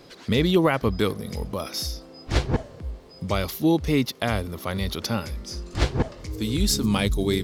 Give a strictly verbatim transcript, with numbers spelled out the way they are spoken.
Maybe you'll wrap a building or bus. Buy a full-page ad in the Financial Times. The use of microwave